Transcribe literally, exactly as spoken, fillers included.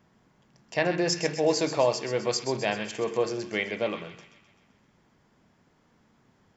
Cannabis can also cause irreversible damage to a person's brain development.